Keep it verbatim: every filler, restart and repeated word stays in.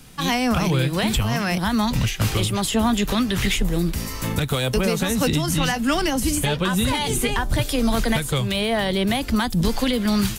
Ah ouais, ouais, ah ouais, ouais, ouais, ouais. Vraiment. Moi, je peu... Et je m'en suis rendu compte depuis que je suis blonde. D'accord. Et après, donc les gens se retournent sur la blonde et ensuite ils disent après, après, c'est après qu'ils me reconnaissent. Mais euh, les mecs matent beaucoup les blondes.